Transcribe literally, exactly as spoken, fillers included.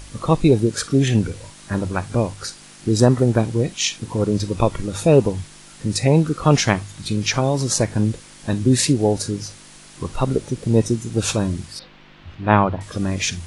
a copy of the Exclusion Bill and the Black Box, resembling that which, according to the popular fable, contained the contract between Charles the Second and Lucy Walters, were publicly committed to the flames, with loud acclamation.